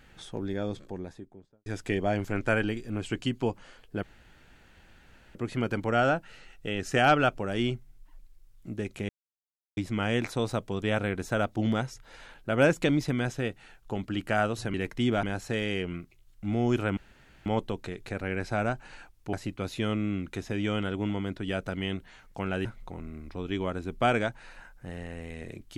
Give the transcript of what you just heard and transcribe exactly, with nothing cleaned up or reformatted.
obligados por las circunstancias que va a enfrentar el, nuestro equipo la próxima temporada. Eh, se habla por ahí de que Ismael Sosa podría regresar a Pumas. La verdad es que a mí se me hace complicado, se me directiva, me hace muy remoto que, que regresara por la situación que se dio en algún momento ya también con la con Rodrigo Ares de Parga, eh,